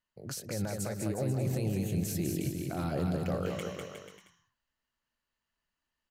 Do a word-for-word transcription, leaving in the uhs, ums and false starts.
And that's like the only thing you can see uh, in the dark.